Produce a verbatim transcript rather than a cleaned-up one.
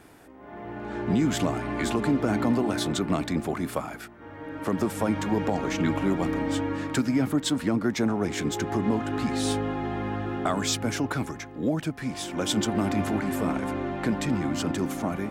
Newsline is looking back on the lessons of nineteen forty-five. From the fight to abolish nuclear weapons, to the efforts of younger generations to promote peace. Our special coverage, War to Peace, Lessons of nineteen forty-five, continues until Friday.